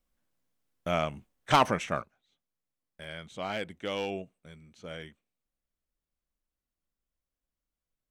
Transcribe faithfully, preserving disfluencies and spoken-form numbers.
um, conference tournaments. And so I had to go and say,